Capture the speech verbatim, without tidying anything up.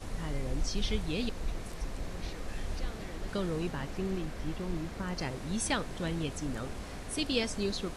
态的人其实也有自己的优势，这样的人呢更容易把精力集中于发展一项专业技能。C B S News